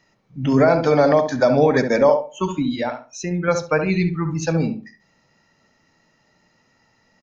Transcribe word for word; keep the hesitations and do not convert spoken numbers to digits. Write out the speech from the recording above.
Durante una notte d'amore, però, Sofia sembra sparire improvvisamente.